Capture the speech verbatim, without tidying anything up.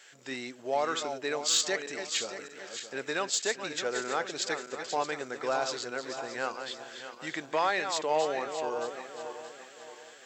the water so that they don't stick to each other. And if they don't stick to each other, they're not going to stick to the plumbing and the glasses and everything else. You can buy and install one for